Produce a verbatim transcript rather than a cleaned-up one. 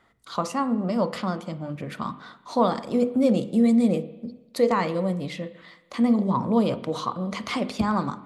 好像没有看到天空之窗。后来因为那里，因为那里最大的一个问题是，它那个网络也不好，因为它太偏了嘛。